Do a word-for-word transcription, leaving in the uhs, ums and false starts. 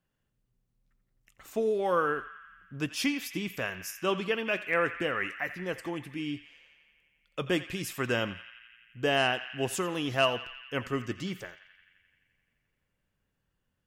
For the Chiefs defense, they'll be getting back Eric Berry. I think that's going to be a big piece for them that will certainly help improve the defense.